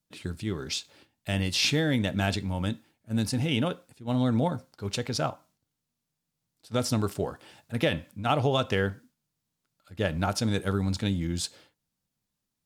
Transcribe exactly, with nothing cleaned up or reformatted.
to your viewers. And it's sharing that magic moment and then saying, hey, you know what? If you want to learn more, go check us out. So that's number four. And again, not a whole lot there. Again, not something that everyone's going to use.